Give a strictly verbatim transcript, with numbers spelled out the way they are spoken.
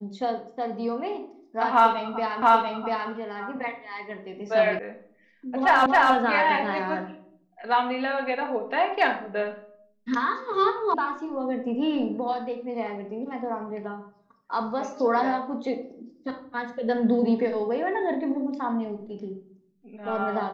सर्दियों में रात हाँ के टाइम पे आग हाँ के टाइम पे हाँ आग जला के बैठ जाया करते थे सब। बर्थडे। अच्छा बहुत अच्छा, मजा आपके यहाँ आता था ऐसे कुछ यार। रामलीला वगैरह होता है क्या उधर? हाँ हाँ, पास ही हुआ करती थी, बहुत देखने जाया करती थी मैं तो रामलीला। अब बस थोड़ा अच्छा। सा कुछ चार पांच कदम दूरी पे हो गई, वरना घर के बिल्कुल सामने होती थी। बहुत मजा